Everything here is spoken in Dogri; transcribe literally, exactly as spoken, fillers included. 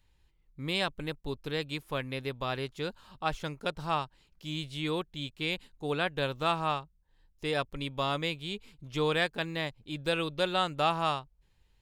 में अपने पुत्तरै गी फड़ने दे बारे च आशंकत हा की जे ओह् टीकें कोला डरदा हा ते अपनी बाह्‌में गी जोरै कन्नै इद्धर-उद्धर ल्हांदा हा।